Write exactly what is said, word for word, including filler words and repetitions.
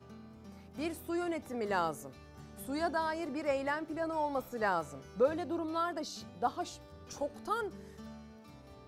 Bir su yönetimi lazım. Suya dair bir eylem planı olması lazım. Böyle durumlarda daha çoktan